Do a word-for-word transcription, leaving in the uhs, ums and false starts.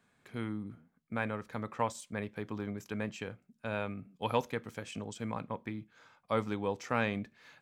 who may not have come across many people living with dementia, um, or healthcare professionals who might not be overly well trained.